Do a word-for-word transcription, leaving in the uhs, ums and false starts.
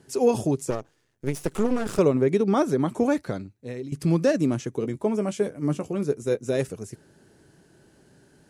צאו החוצה, ויסתכלו מהחלון ויגידו, מה זה, מה קורה כאן? להתמודד עם מה שקורה. במקום זה, מה, ש... מה שאנחנו רואים, זה, זה, זה ההפך.